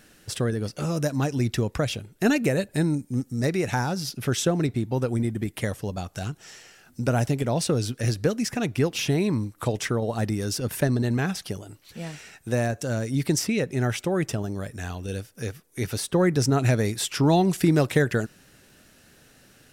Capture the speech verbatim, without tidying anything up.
a story that goes, oh, that might lead to oppression. And I get it. And maybe it has for so many people that we need to be careful about that. But I think it also has, has built these kind of guilt shame cultural ideas of feminine masculine. Yeah. That uh, you can see it in our storytelling right now, that if, if, if a story does not have a strong female character,